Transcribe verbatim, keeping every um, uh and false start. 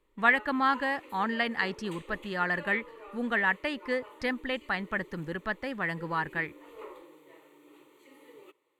வழக்கமாக, online ID உற்பத்தியாளர்கள் உங்கள் அட்டைக்கு டெம்ப்ளேட் பயன்படுத்தும் விருப்பத்தை வழங்குவார்கள்.